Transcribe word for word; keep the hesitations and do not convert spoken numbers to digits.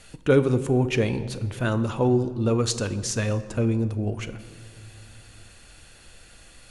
over the four chains and found the whole lower studding sail towing in the water.